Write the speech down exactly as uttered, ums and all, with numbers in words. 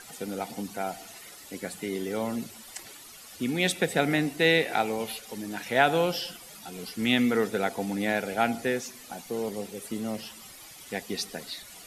de la Junta de Castilla y León, y muy especialmente a los homenajeados, a los miembros de la comunidad de regantes, a todos los vecinos que aquí estáis.